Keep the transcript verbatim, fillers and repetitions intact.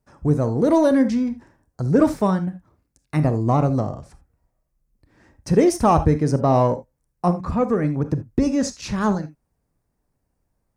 with a little energy, a little fun, and a lot of love. Today's topic is about uncovering what the biggest challenge